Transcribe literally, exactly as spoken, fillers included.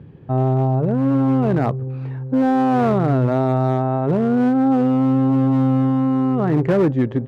La, la, and up. La, la, la. I encourage you to